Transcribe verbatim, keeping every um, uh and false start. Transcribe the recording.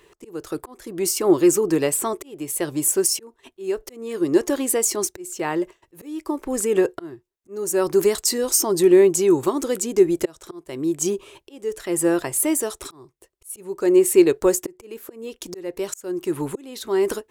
votre contribution au réseau de la santé et des services sociaux et obtenir une autorisation spéciale, veuillez composer le un. Nos heures d'ouverture sont du lundi au vendredi de huit heures trente à midi et de treize heures à seize heures trente. Si vous connaissez le poste téléphonique de la personne que vous voulez joindre,